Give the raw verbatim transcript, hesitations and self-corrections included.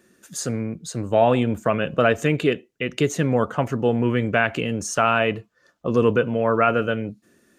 some some volume from it, but I think it it gets him more comfortable moving back inside a little bit more rather than